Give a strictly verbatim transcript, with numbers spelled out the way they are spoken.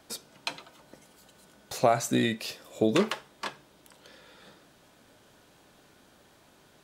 plastic holder.